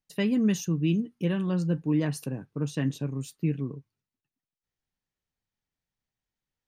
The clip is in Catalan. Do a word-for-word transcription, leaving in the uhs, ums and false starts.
Les que es feien més sovint eren les de pollastre, però sense rostir-lo.